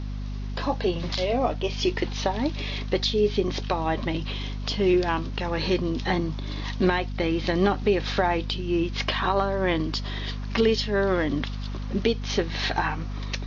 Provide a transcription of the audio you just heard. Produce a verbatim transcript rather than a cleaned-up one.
copying her, I guess you could say, but she's inspired me to um, go ahead and, and make these and not be afraid to use colour and glitter and bits of um,